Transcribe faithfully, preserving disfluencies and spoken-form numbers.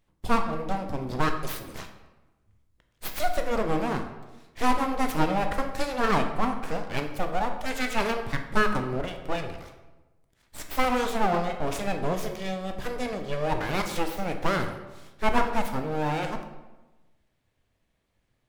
운동 동기가 있습니다. 실질적으로 보면 하동도 자리가 컨테이너가 있고 그 안쪽으로 뾰족한 벽화 건물이 보입니다. 숙소보시러 오시는 노숙인이 팬데믹 이후에 많아지셨으니까 하동도 전후에